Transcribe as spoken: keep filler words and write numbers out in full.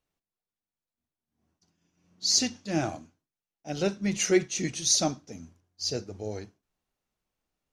"Sit down, and let me treat you to something," said the boy.